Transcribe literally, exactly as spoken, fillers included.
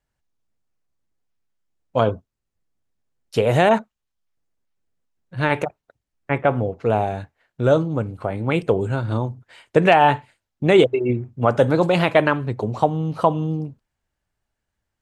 Ôi, trẻ thế. hai k hai k một là lớn mình khoảng mấy tuổi thôi hả không? Tính ra nếu vậy thì ngoại tình với con bé hai k năm thì cũng không không